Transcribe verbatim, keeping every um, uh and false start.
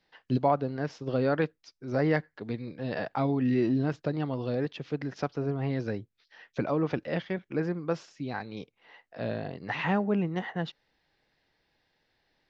لبعض الناس اتغيرت زيك بين او لناس تانية ما اتغيرتش، فضلت ثابتة زي ما هي زي. في الاول وفي الاخر لازم بس يعني آه، نحاول ان احنا